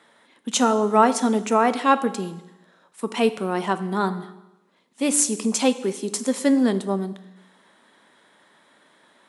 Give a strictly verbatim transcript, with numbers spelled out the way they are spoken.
which I will write on a dried haberdine, for paper I have none. This you can take with you to the Finland woman.